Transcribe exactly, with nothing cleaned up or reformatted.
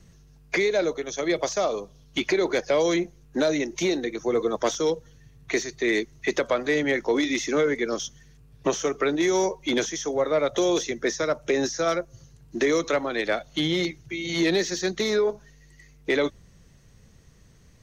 qué era lo que nos había pasado. Y creo que hasta hoy nadie entiende qué fue lo que nos pasó, que es este esta pandemia, el COVID diecinueve, que nos, nos sorprendió y nos hizo guardar a todos y empezar a pensar de otra manera. Y, y en ese sentido, el